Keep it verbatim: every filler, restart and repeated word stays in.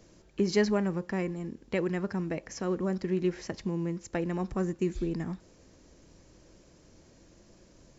is just one of a kind and that would never come back. So I would want to relive such moments, but in a more positive way now.